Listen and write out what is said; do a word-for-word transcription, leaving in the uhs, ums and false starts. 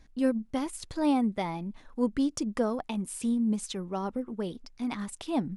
Your best plan, then, will be to go and see Mister Robert Waite and ask him.